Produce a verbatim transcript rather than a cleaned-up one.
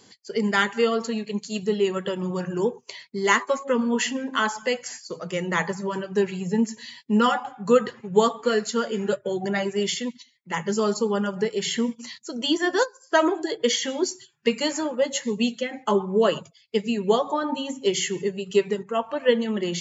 So in that way also you can keep the labor turnover low. Lack of promotion aspects. So again, that is one of the reasons. Not good work culture in the organization. That is also one of the issue. So these are the some of the issues because of which we can avoid. If we work on these issues, if we give them proper remuneration,